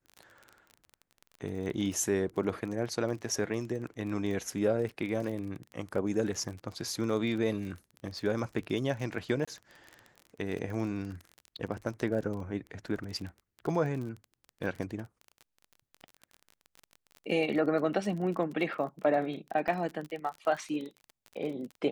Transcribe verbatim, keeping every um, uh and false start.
eh, y se, por lo general solamente se rinden en universidades que quedan en, en capitales. Entonces, si uno vive en, en ciudades más pequeñas, en regiones, eh, es un, es bastante caro ir- estudiar medicina. ¿Cómo es en, en Argentina? Eh, lo que me contás es muy complejo para mí. Acá es bastante más fácil el